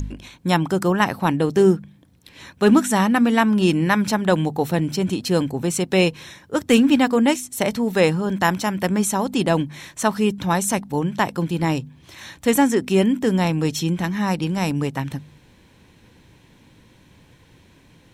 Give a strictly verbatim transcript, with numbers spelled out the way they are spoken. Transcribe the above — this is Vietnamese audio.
nhằm cơ cấu lại khoản đầu tư. Với mức giá năm mươi lăm nghìn năm trăm đồng một cổ phần trên thị trường của vê xê pê, ước tính Vinaconex sẽ thu về hơn tám trăm tám mươi sáu tỷ đồng sau khi thoái sạch vốn tại công ty này. Thời gian dự kiến từ ngày mười chín tháng hai đến ngày mười tám tháng